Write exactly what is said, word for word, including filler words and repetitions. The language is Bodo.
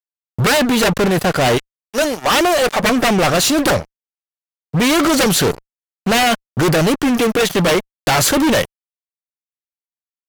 बे बिजाबफोरनि थाखाय नों मानो एफाबां दाम लागासिनो दं? बेयो गोजामसो ना गोदानै प्रिन्टिं प्रेसनिफ्राय दासो फैनाय?